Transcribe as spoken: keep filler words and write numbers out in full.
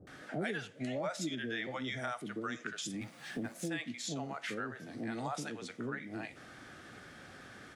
I just bless you today what you have to bring, Christine, and thank you so much for everything. And last night was a great night.